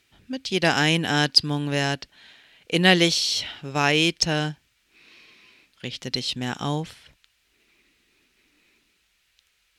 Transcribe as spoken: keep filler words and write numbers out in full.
Mit jeder Einatmung werd innerlich weiter, richte dich mehr auf.